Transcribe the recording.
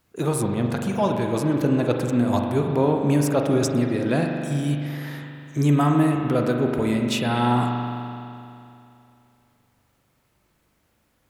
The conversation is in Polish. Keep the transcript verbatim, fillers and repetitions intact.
Rozumiem taki odbiór, rozumiem ten negatywny odbiór, bo mięska tu jest niewiele i nie mamy bladego pojęcia,